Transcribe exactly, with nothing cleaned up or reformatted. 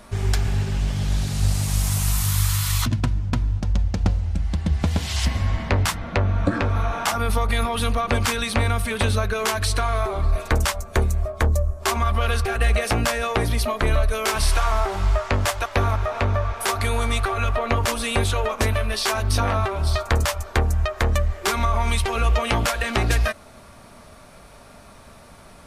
I've been fucking hoes and popping pillies, man, I feel just like a rock star. All my brothers got that gas and they always be smoking like a rock star. Fucking with me, call up on no Uzi and show up in them the shot toss. When my homies pull up on your block, they make that